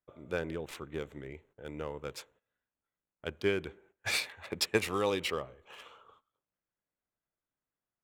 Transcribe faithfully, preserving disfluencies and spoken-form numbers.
then you'll forgive me and know that I did, I did really try.